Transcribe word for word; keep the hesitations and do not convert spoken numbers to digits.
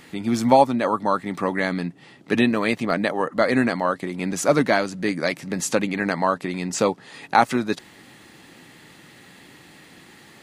He was involved in a network marketing program, and but didn't know anything about network about internet marketing. And this other guy was a big, like, had been studying internet marketing. And so after the